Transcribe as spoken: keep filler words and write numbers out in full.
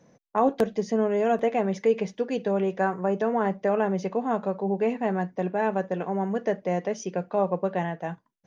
Autorite sõnul ei ole tegemist kõigest tugitooliga, vaid omaette olemise kohaga, kuhu kehvematel päevadel oma mõtete ja tassi kakaoga põgeneda.